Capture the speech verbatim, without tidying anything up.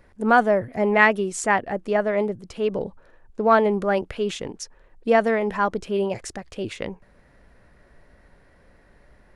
The mother and Maggie sat at the other end of the table, the one in blank patience, the other in palpitating expectation.